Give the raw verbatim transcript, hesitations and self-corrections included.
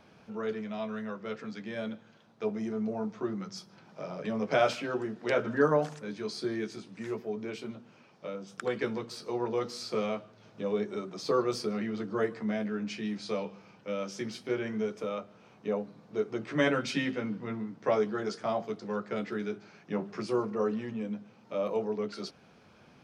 Celebrating and honoring our veterans again, there'll be even more improvements. Uh, you know, in the past year, we, we had the mural, as you'll see. It's this beautiful addition. Uh, as Lincoln looks overlooks, uh, you know, the, the service. Uh, he was a great commander-in-chief, so uh, seems fitting that, uh, you know, the, the commander-in-chief and, and probably the greatest conflict of our country that, you know, preserved our Union uh, overlooks us.